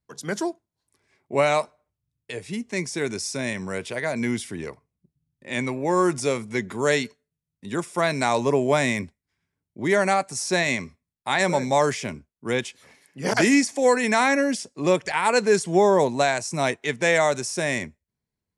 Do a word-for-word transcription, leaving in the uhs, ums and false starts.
Sports Mitchell? Well, if he thinks they're the same, Rich, I got news for you. In the words of the great, your friend now, Lil Wayne, we are not the same. I am a Martian, Rich. Yes. These 49ers looked out of this world last night if they are the same.